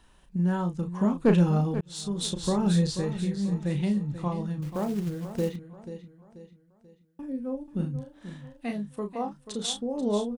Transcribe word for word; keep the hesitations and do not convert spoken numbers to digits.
Now the crocodile was so surprised at hearing the hen call him brother that he cried open and forgot to swallow